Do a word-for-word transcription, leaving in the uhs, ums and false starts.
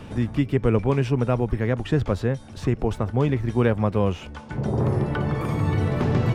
Δική και Πελοπόννησου μετά από πυρκαγιά που ξέσπασε σε υποσταθμό ηλεκτρικού ρεύματος.